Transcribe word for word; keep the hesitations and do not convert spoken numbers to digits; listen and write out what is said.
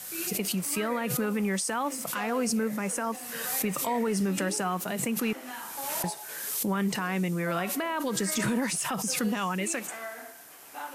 If you feel like moving yourself, I always move myself. We've always moved ourselves. I think we one time and we were like, nah, we'll just do it ourselves from now on. It's like